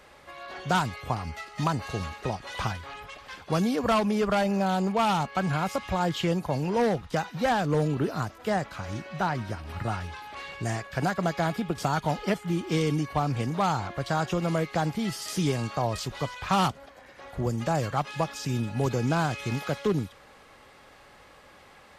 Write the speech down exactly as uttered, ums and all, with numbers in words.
ด้านความมั่นคงปลอดภัยวันนี้เรามีรายงานว่าปัญหาซัพพลายเชนของโลกจะแย่ลงหรืออาจแก้ไขได้อย่างไรและคณะกรรมการที่ปรึกษาของ เอฟ ดี เอ มีความเห็นว่าประชาชนอเมริกันที่เสี่ยงต่อสุขภาพควรได้รับวัคซีนโมเดอร์นาเข็มกระตุ้น